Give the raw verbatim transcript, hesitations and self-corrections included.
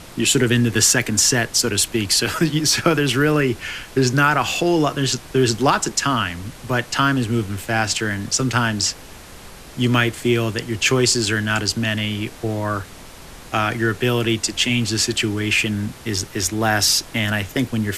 you're sort of into the second set, so to speak. So, so there's really, there's not a whole lot. There's there's lots of time, but time is moving faster, and sometimes you might feel that your choices are not as many, or uh, your ability to change the situation is is less. And I think when you're